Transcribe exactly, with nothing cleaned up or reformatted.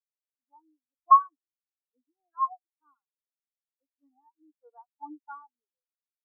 James requires. We hear it all the time. It's been happening for about twenty-five years.